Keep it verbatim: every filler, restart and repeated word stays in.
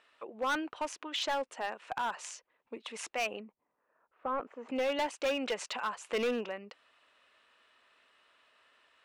but one possible shelter for us, which was Spain. France was no less dangerous to us than England.